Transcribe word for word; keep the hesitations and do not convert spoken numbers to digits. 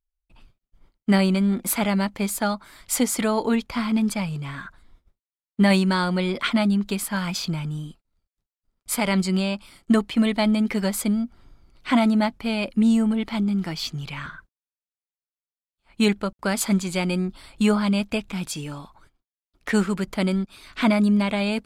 너희는 사람 앞에서 스스로 옳다 하는 자이나 너희 마음을 하나님께서 아시나니 사람 중에 높임을 받는 그것은 하나님 앞에 미움을 받는 것이니라. 율법과 선지자는 요한의 때까지요 그 후부터는 하나님 나라의